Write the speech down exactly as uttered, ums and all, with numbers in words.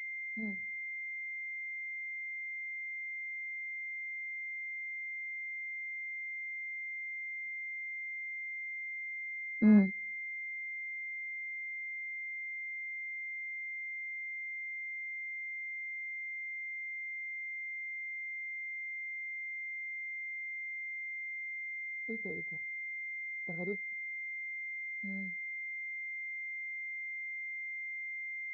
مم. مم. ايه ده ايه ده ده غريب. مم.